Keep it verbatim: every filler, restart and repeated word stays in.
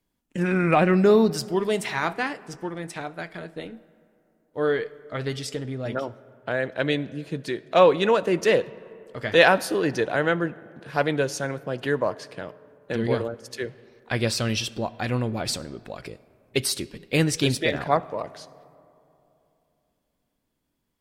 I don't know. Does Borderlands have that? Does Borderlands have that kind of thing? Or are they just going to be like... No. I, I mean, you could do... Oh, you know what? They did. Okay. They absolutely did. I remember having to sign with my Gearbox account in Borderlands two. I guess Sony's just block... I don't know why Sony would block it. It's stupid. And this game's been out. Cock blocks.